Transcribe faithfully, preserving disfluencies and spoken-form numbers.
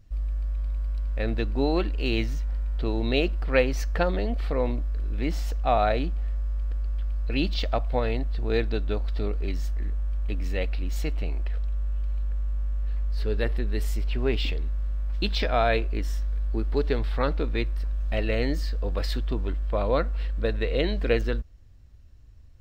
and the goal is to make rays coming from this eye reach a point where the doctor is exactly sitting. So that is the situation. Each eye is, we put in front of it a lens of a suitable power, but the end result